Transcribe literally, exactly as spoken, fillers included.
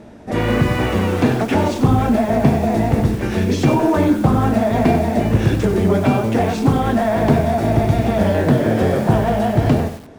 Cash money, it sure ain't funny to be without cash money.